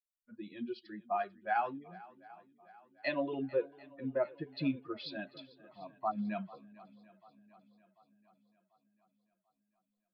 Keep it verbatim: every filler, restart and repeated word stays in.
the industry by value and a little bit, and about fifteen percent uh, by number.